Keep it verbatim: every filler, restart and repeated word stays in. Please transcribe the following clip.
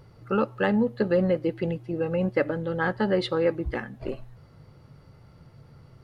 Plymouth venne definitivamente abbandonata dai suoi abitanti.